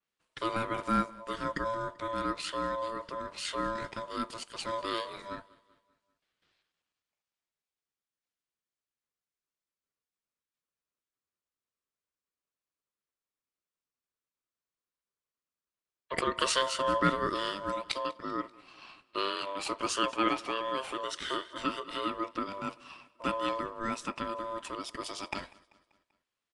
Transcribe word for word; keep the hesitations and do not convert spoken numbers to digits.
Y la verdad, dejan como primera opción y última opción a candidatos que son de ellos, ¿no? Creo que sí, sin embargo, y bueno, aquí en Ecuador, eh, nuestro presidente ahora está muy feliz que haya vuelto a ganar. Daniel Lugo está pegando mucho las cosas acá.